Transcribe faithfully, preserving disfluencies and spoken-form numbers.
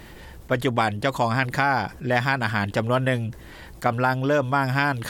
ปัจจุบันเจ้าของห้านค้าและห้านอาหารจำนวนหนึ่งกำลังเริ่มว่างห้าน